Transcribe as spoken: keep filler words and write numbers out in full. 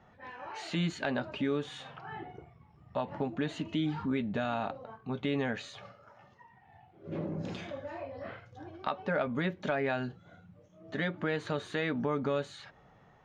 seized and accused of complicity with the mutineers. After a brief trial, three priests Jose Burgos,